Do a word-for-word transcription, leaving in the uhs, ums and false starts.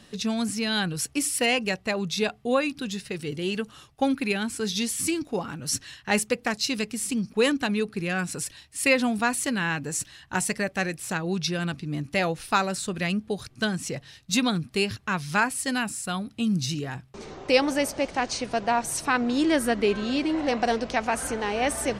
de onze anos e segue até o dia oito de fevereiro com crianças de cinco anos. A expectativa é que cinquenta mil crianças sejam vacinadas. A secretária de Saúde, Ana Pimentel, fala sobre a importância de manter a vacinação em dia. Temos a expectativa das famílias aderirem, lembrando que a vacina é segura.